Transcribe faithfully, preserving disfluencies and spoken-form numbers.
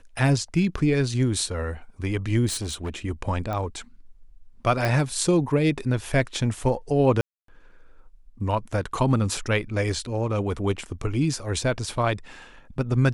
as deeply as you, sir, the abuses which you point out. But I have so great an affection for order, not that common and straight-laced order with which the police are satisfied, but the